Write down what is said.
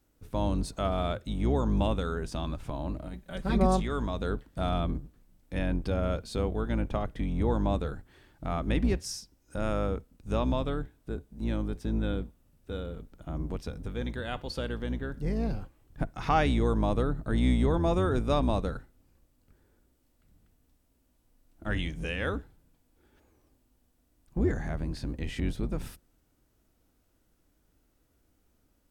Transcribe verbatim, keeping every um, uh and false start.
phones. Uh, your mother is on the phone. I, I think Hi, it's your mother. Um, and uh, so we're going to talk to your mother. Uh, maybe it's uh, the mother that you know that's in the the um, what's that? The vinegar, apple cider vinegar. Yeah. H- Hi, your mother. Are you your mother or the mother? Are you there? We are having some issues with the. F-